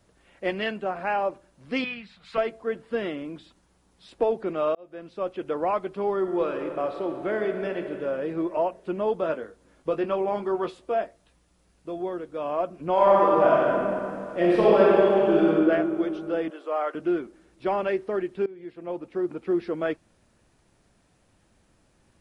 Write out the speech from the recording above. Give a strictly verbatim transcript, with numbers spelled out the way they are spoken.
and then to have these sacred things spoken of in such a derogatory way by so very many today who ought to know better, but they no longer respect the Word of God, nor the pattern, and so they won't do that which they desire to do. John eight thirty-two, you shall know the truth, and the truth shall make